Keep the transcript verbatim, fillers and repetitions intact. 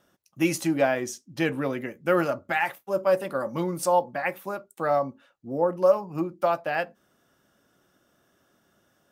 these two guys did really good. There was a backflip, I think, or a moonsault backflip from Wardlow. Who thought that